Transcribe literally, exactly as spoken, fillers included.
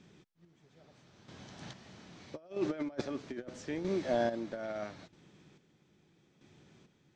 Well, by myself, Tirath Singh, and uh,